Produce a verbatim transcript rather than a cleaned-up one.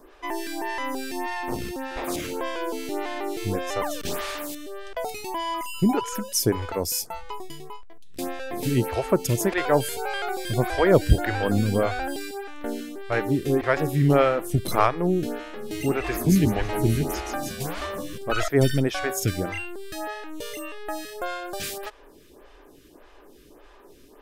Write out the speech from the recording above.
hundertsiebzehn, krass. Ich hoffe tatsächlich auf, auf ein Feuer-Pokémon, aber weil, ich weiß nicht, wie man Fukano oder das Hundemon findet. Aber das wäre halt meine Schwester gern.